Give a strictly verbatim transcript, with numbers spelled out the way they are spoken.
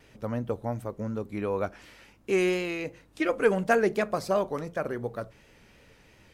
Departamento Juan Facundo Quiroga. Eh, quiero preguntarle qué ha pasado con esta revocatoria.